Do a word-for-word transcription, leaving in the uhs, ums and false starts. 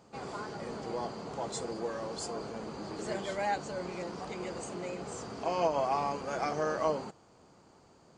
throughout parts of the world. So is it under wraps, or are we gonna, can you give us some names? Oh, um, I heard. Oh.